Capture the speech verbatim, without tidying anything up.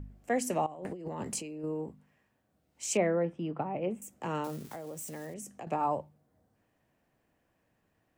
first of all, we want to share with you guys, um, our listeners, about